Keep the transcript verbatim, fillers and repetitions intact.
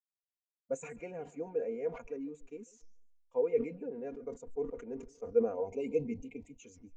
بس هتيجي لها في يوم من الايام، هتلاقي يوز كيس قويه جدا ان هي تقدر تسبورتك ان انت تستخدمها، وهتلاقي جيت بيديك الفيتشرز دي.